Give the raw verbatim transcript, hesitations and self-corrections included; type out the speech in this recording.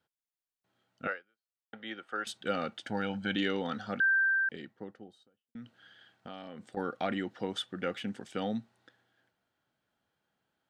Alright, this will be the first uh, tutorial video on how to a Pro Tools session uh, for audio post-production for film.